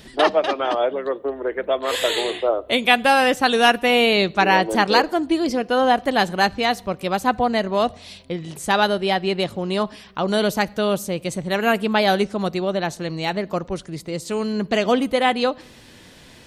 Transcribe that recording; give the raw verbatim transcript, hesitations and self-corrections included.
No pasa nada, es la costumbre. ¿Qué tal, Marta? ¿Cómo estás? Encantada de saludarte para Igualmente. charlar contigo y sobre todo darte las gracias porque vas a poner voz el sábado día diez de junio a uno de los actos eh, que se celebran aquí en Valladolid con motivo de la solemnidad del Corpus Christi. Es un pregón literario